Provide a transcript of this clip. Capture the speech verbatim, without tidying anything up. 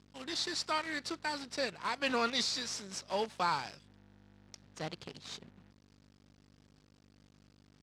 Oh, this shit started in two thousand ten. I've been on this shit since oh five. Dedication.